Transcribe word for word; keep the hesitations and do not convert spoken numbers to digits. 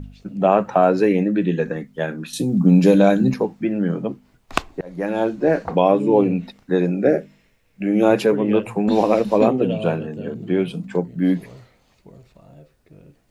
İşte daha taze yeni biriyle denk gelmişsin. Güncel halini çok bilmiyordum. Ya genelde bazı oyun Hmm. tiplerinde dünya Pretty çapında good. turnuvalar falan da Good odds right there. düzenleniyor. Biliyorsun çok büyük Four, four, five. Good.